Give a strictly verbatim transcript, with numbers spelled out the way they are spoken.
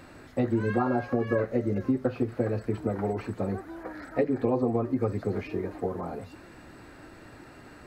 egyéni bánásmóddal egyéni képességfejlesztést megvalósítani, egyúttal azonban igazi közösséget formálni.